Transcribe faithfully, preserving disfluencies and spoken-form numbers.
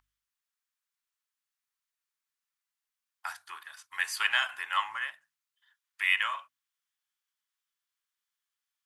Asturias. Me suena de nombre, pero